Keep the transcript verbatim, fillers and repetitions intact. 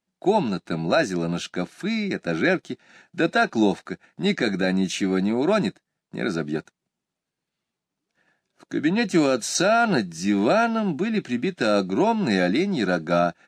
комнатам, лазила на шкафы, этажерки, да так ловко, никогда ничего не уронит, не разобьет. В кабинете у отца над диваном были прибиты огромные оленьи рога,